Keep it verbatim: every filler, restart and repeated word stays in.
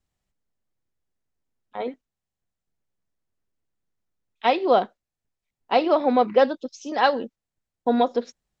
أيوة. ايوه. ايوه هما بجد تفصين قوي. هما تفصين.